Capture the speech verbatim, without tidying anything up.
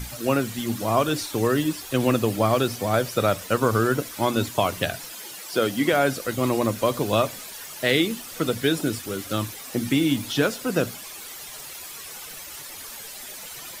one of the wildest stories and one of the wildest lives that I've ever heard on this podcast. So you guys are going to want to buckle up, A, for the business wisdom, and B, just for the